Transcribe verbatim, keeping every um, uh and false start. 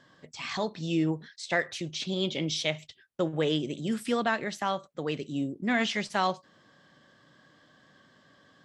to help you start to change and shift the way that you feel about yourself, the way that you nourish yourself,